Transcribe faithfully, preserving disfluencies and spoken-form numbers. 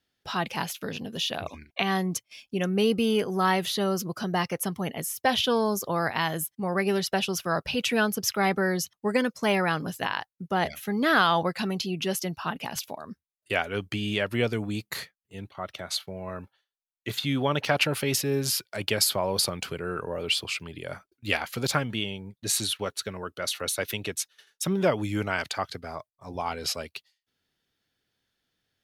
podcast version of the show. Mm-hmm. And, you know, maybe live shows will come back at some point as specials or as more regular specials for our Patreon subscribers. We're going to play around with that. But yeah. for now, we're coming to you just in podcast form. Yeah, it'll be every other week in podcast form. If you want to catch our faces, I guess follow us on Twitter or other social media. Yeah, for the time being, this is what's going to work best for us. I think it's something that we, you and I have talked about a lot is like,